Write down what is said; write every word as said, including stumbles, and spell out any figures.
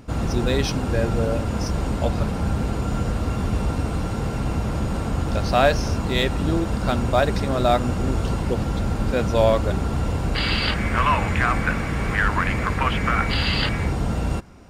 Observation Level ist offen. Das heißt, die A P U kann beide Klimaanlagen gut Luft versorgen. Hello, Captain. We are ready for pushback.